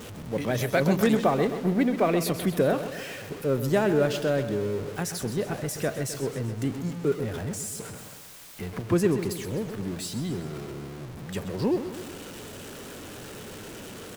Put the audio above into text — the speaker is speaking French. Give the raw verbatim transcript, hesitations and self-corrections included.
Bon, bah, j'ai pas vous compris. Pouvez nous parler. Vous pouvez nous parler sur Twitter euh, via le hashtag euh, AskSondier, A S K S O N D I E R S. Et pour poser vos questions, vous pouvez aussi euh, dire bonjour.